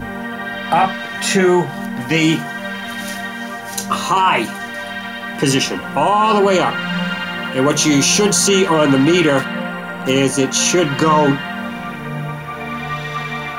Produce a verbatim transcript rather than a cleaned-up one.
up to the high position, all the way up. And what you should see on the meter is it should go